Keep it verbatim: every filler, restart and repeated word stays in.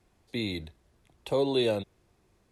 Speed. Totally un-